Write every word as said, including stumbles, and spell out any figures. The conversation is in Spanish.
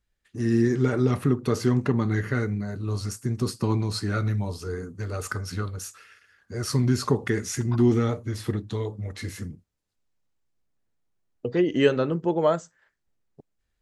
Y la, la fluctuación que maneja en eh, los distintos tonos y ánimos de, de las canciones. Es un disco que sin duda disfruto muchísimo. Ok, y andando un poco más,